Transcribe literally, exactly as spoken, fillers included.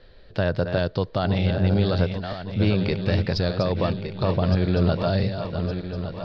tätä ja tätä ja tota, niin, niin millaiset vinkit ehkä siellä kaupan, kaupan hyllyllä tai